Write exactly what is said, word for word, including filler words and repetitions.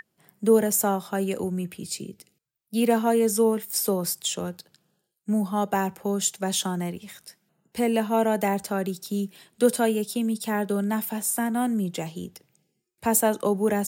دور ساقهای او می پیچید. گیره های زلف سست شد. موها بر پشت و شانه ریخت. پله ها را در تاریکی دوتا یکی می کرد و نفس زنان می جهید. پس از عبور از